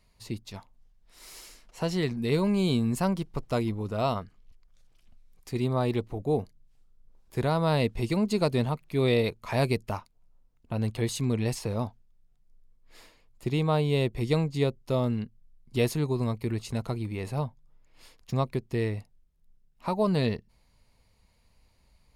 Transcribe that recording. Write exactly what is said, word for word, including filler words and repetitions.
수 있죠. 사실 내용이 인상 깊었다기보다 드림아이를 보고 드라마의 배경지가 된 학교에 가야겠다라는 결심을 했어요. 드림아이의 배경지였던 예술고등학교를 진학하기 위해서 중학교 때 학원을